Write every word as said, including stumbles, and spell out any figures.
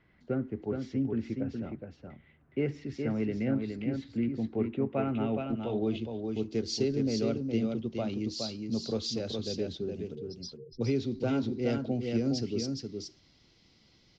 por simplificação. Esses são elementos que explicam por que o Paraná ocupa hoje o terceiro e melhor tempo do país no processo de abertura de empresas. O resultado é a confiança dos